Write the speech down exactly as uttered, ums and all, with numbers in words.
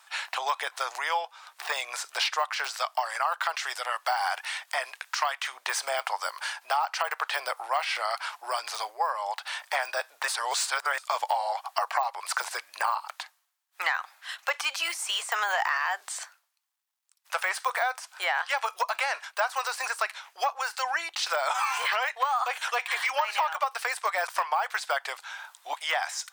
to look at the real things, the structures that are in our country that are bad, and try to dismantle them. Not try to pretend that Russia runs the world and that this is of all our problems, because they're not. No. But did you see some of the ads? The Facebook ads? Yeah. Yeah, but again, that's one of those things that's like, what was the reach, though? Yeah, right? Well, like, like if you want to talk about the Facebook ads from my perspective, well, yes,